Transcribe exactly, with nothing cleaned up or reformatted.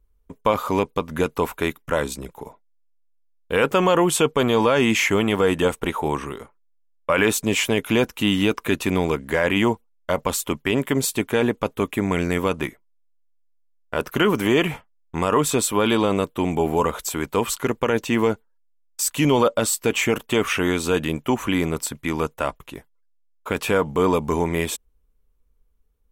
Пахло подготовкой к празднику. Это Маруся поняла, еще не войдя в прихожую. По лестничной клетке едко тянуло гарью, а по ступенькам стекали потоки мыльной воды. Открыв дверь, Маруся свалила на тумбу ворох цветов с корпоратива, скинула осточертевшие за день туфли и нацепила тапки. Хотя было бы уместно.